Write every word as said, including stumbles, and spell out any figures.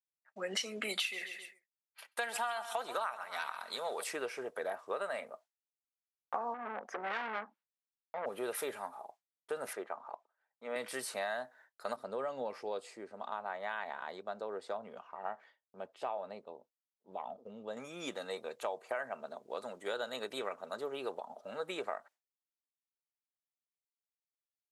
文青必去。但是它好几个阿那亚，因为我去的是北戴河的那个。哦，怎么样呢？嗯，我觉得非常好，真的非常好。因为之前可能很多人跟我说去什么阿那亚呀，一般都是小女孩什么照那个网红文艺的那个照片什么的，我总觉得那个地方可能就是一个网红的地方。